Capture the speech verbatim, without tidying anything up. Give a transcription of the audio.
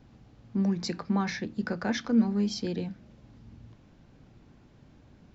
мультик маша и какашка новые серии